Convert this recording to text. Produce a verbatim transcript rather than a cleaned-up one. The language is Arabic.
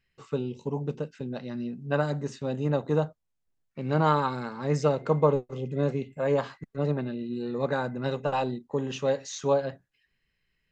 في الخروج بتا... في الم... يعني ان انا اجز في مدينه وكده، ان انا عايز اكبر دماغي، اريح دماغي من الوجع الدماغ بتاع ال- كل شويه السواقه.